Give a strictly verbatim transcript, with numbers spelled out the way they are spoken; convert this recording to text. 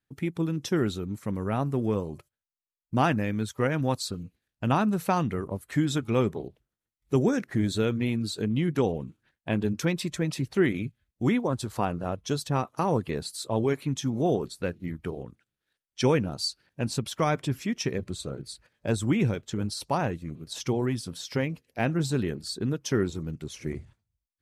people in tourism from around the world. My name is Graham Watson, and I'm the founder of Kuza Global. The word Kuza means a new dawn, and in twenty twenty-three, we want to find out just how our guests are working towards that new dawn. Join us and subscribe to future episodes as we hope to inspire you with stories of strength and resilience in the tourism industry.